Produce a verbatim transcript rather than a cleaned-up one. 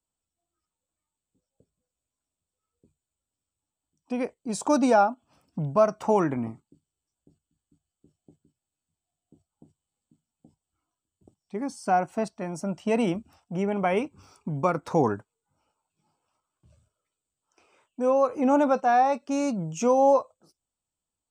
ठीक है, इसको दिया बर्थोल्ड ने। ठीक है, surface tension theory given by बर्थोल्ड। तो इन्होंने बताया कि जो